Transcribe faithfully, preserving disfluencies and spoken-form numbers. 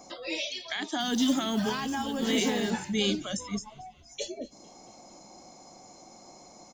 I told you, homeboy. I know what you said. Being persistent.